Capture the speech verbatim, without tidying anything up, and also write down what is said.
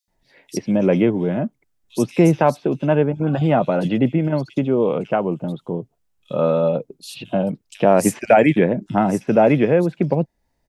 इसमें लगे हुए हैं, उसके हिसाब से उतना रेवेन्यू नहीं आ पा रहा। जीडीपी में उसकी जो क्या बोलते हैं उसको, आ, क्या हिस्सेदारी जो है, हाँ हिस्सेदारी जो है उसकी बहुत